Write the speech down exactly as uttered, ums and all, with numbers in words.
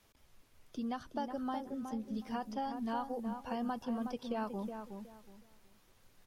Die Nachbargemeinden sind Licata, Naro und Palma di Montechiaro.